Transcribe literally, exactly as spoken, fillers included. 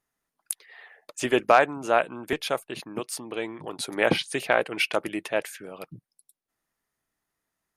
Sie wird beiden Seiten wirtschaftlichen Nutzen bringen und zu mehr Sicherheit und Stabilität führen.